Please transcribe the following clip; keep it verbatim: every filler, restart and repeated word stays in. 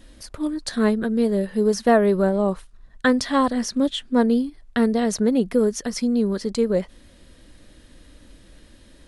Once upon a time a miller who was very well off, and had as much money and as many goods as he knew what to do with.